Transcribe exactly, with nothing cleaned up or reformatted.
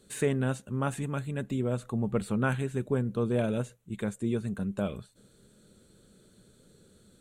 escenas más imaginativas como personajes de cuentos de hadas y castillos encantados.